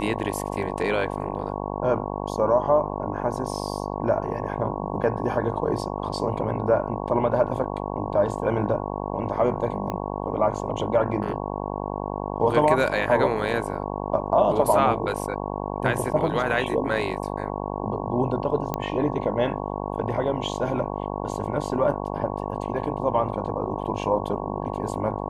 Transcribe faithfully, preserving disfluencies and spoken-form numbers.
يدرس كتير. انت ايه رأيك في الموضوع ده؟ أه بصراحة أنا حاسس لأ، يعني إحنا بجد دي حاجة كويسة، خاصة كمان إن ده طالما ده هدفك وأنت عايز تعمل ده وأنت حابب ده كمان، فبالعكس أنا بشجعك جدا. مم. هو وغير طبعا كده اي حاجة هو مميزة. آه آه هو طبعا صعب، بس انت وأنت عايز تت... بتاخد الواحد عايز سبيشاليتي، يتميز، فاهم؟ وأنت بتاخد سبيشاليتي كمان، فدي حاجة مش سهلة، بس في نفس الوقت هت... هتفيدك أنت طبعا، هتبقى دكتور شاطر وليك اسمك،